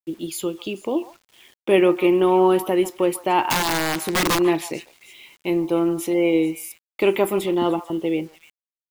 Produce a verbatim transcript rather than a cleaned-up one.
y su equipo, pero que no está dispuesta a subordinarse. Entonces, creo que ha funcionado bastante bien.